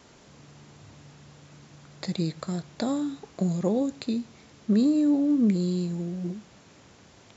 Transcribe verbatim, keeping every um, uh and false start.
три кота уроки миу миу